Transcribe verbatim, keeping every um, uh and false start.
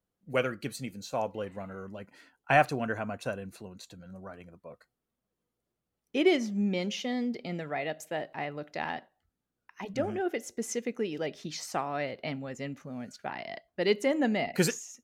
whether Gibson even saw Blade Runner, like I have to wonder how much that influenced him in the writing of the book. It is mentioned in the write-ups that I looked at. I don't mm-hmm. know if it's specifically like he saw it and was influenced by it, but it's in the mix. Because